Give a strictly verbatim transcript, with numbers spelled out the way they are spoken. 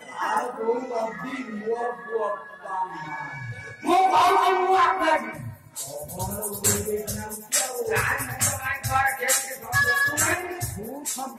Aku lebih buat buat lama. Mau kau keluar lagi? Oh, lebih dengan jauh. Jangan sampai kau jadi orang